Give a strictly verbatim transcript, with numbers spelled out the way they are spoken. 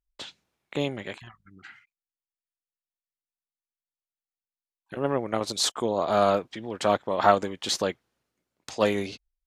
game? I can't remember. I remember when I was in school, uh, people were talking about how they would just like play